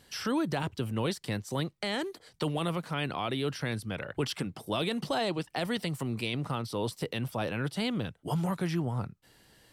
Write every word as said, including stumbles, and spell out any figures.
true adaptive noise canceling, and the one-of-a-kind audio transmitter, which can plug and play with everything from game consoles to in-flight entertainment. What more could you want?